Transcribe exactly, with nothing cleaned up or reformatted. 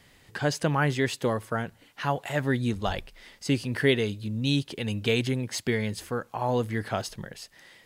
Customize your storefront however you like, so you can create a unique and engaging experience for all of your customers.